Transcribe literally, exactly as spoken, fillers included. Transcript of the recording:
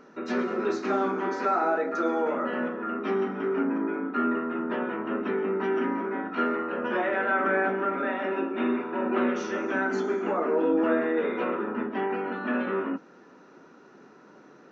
Just come from sliding door. Then I reprimanded me for wishing that sweet world away.